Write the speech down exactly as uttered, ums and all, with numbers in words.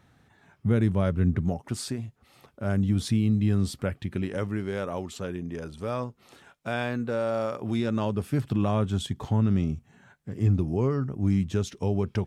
very vibrant democracy. And you see Indians practically everywhere outside India as well. And uh, we are now the fifth largest economy in the world. We just overtook